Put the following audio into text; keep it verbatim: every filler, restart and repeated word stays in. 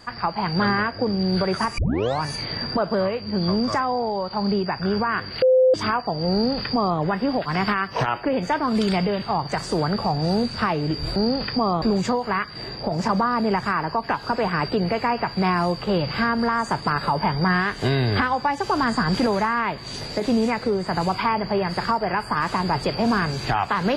เขาแผงม้าคุณบริพัตรเปิดเผยถึงเจ้าทองดีแบบนี้ว่าเช้าของเมื่อวันที่หกนะคะคือเห็นเจ้าทองดีเนี่ยเดินออกจากสวนของไผ่เมื่อลุงโชคละของชาวบ้านนี่แหละค่ะแล้วก็กลับเข้าไปหากินใกล้ๆกับแนวเขตห้ามล่าสัตว์ป่าเขาแผงม้าห่างออกไปสักประมาณสามกิโลได้แล้วทีนี้เนี่ยคือสัตวแพทย์พยายามจะเข้าไปรักษาอาการบาดเจ็บให้มันแต่ไม่